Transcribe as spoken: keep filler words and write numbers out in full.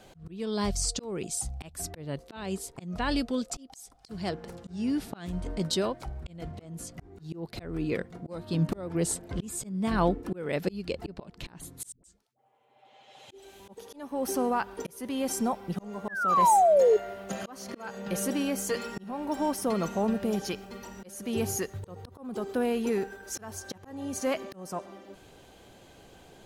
Real-life stories, expert advice, and valuable tips to help you find a job and advance your career. Work in progress. Listen now wherever you get your podcasts. お聞きの放送は エスビーエス の日本語放送です。詳しくは エスビーエス 日本語放送のホームページ エスビーエスドットコムドットエーユー スラスジャパニーズへどうぞ。